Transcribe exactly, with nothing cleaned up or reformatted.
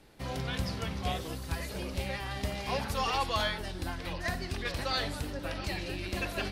Auf zur Arbeit! Wird Zeit!